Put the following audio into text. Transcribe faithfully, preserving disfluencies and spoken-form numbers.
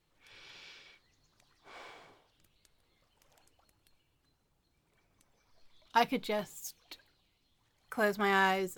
I could just close my eyes